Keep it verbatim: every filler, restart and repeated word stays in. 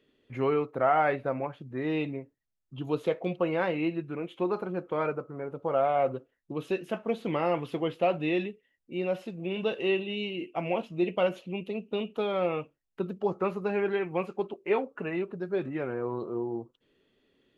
Joel traz, da morte dele, de você acompanhar ele durante toda a trajetória da primeira temporada, e você se aproximar, você gostar dele, e na segunda ele, a morte dele parece que não tem tanta, tanta importância, tanta relevância quanto eu creio que deveria, né? Eu, eu